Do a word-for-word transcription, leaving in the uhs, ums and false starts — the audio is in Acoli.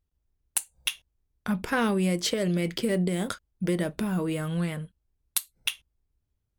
Apar wiye acel med ki adek bedo apar wiye angwen.